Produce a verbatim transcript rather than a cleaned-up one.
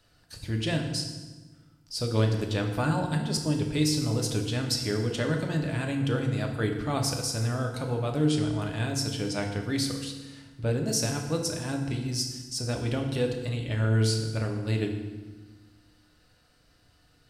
through gems. So going to the gem file, I'm just going to paste in a list of gems here, which I recommend adding during the upgrade process, and there are a couple of others you might want to add, such as active resource. But in this app, let's add these so that we don't get any errors that are related.